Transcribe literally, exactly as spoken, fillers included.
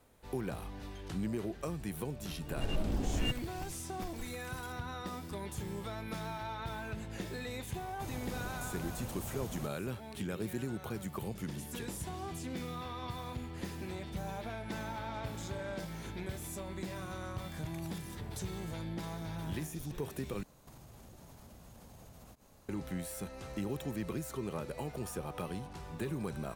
Hola, numéro un des ventes digitales. Je me sens bien quand tout va mal, les fleurs du mal. C'est le titre Fleurs du mal qu'il a révélé auprès du grand public. Ce sentiment n'est pas banal, je me sens bien quand tout va mal. Laissez-vous porter par l'opus et retrouvez Brice Conrad en concert à Paris dès le mois de mars.